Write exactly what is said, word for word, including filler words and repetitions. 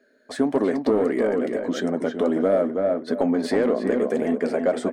Por la historia y las discusiones de actualidad, se convencieron de que tenían que sacar su